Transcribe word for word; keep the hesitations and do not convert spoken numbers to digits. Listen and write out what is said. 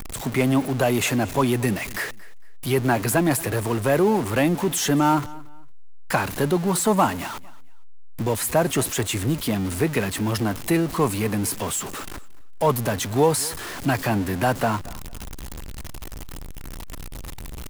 W skupieniu udaje się na pojedynek. Jednak zamiast rewolweru w ręku trzyma kartę do głosowania. Bo w starciu z przeciwnikiem wygrać można tylko w jeden sposób. Oddać głos na kandydata,